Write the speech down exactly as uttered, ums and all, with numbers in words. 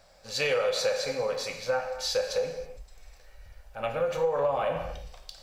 zero setting, or its exact setting, and I'm going to draw a line